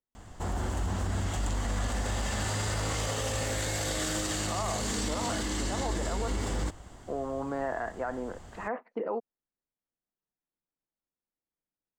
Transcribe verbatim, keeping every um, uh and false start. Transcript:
اه بصراحة تتابعه من الأول، وما يعني في حاجات كتير أوي